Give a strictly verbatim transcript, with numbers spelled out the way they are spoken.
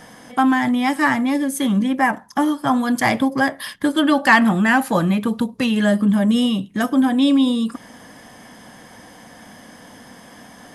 ประมาณเนี้ยค่ะเนี่ยคือสิ่งที่แบบเออกังวลใจทุกและทุกฤดูกาลของหน้าฝนในทุกๆปีเลยคุณโทนี่แล้วคุณโทนี่มี